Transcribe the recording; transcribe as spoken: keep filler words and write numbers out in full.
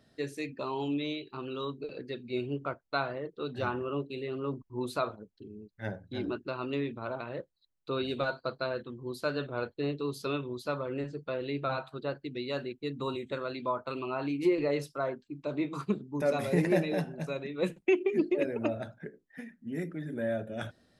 जैसे गांव में हम लोग जब गेहूं कटता है तो हाँ जानवरों के लिए हम लोग भूसा भरते हैं, हाँ कि हाँ मतलब हमने भी भरा है। तो ये बात पता है। तो भूसा जब भरते हैं तो उस समय भूसा भरने से पहले ही बात हो जाती है, भैया देखिए दो लीटर वाली बोतल मंगा लीजिएगा स्प्राइट की, तभी भूसा तभी भरेंगे, नहीं तो भूसा नहीं भरेंगे। अरे वाह, ये कुछ नया था।